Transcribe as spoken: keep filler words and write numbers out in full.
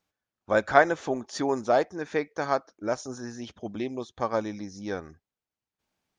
Weil keine Funktion Seiteneffekte hat, lassen sie sich problemlos parallelisieren.